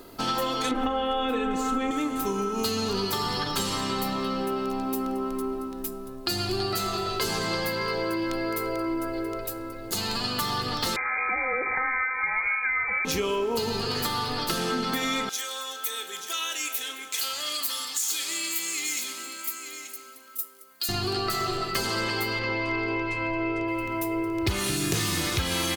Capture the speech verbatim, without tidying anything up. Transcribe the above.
Broken heart in a swimming pool. Joke, big joke, everybody can come and see.